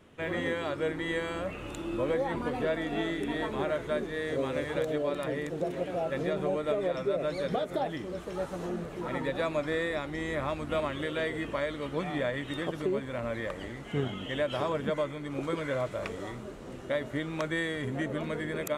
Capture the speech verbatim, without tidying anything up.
माननीय आदरणीय भगतसिंग कोश्यारी जी जे महाराष्ट्राचे माननीय राज्यपाल आहेत त्यांच्यासोबत आमची अर्धा चर्चा झाली आणि त्याच्यामध्ये आम्ही हा मुद्दा मांडलेला आहे की पायल गगोन जी आहे ती वेस्ट बेंगॉलची राहणारी आहे. गेल्या दहा वर्षापासून ती मुंबईमध्ये राहत आहे. काही फिल्ममध्ये हिंदी फिल्ममध्ये तिने काम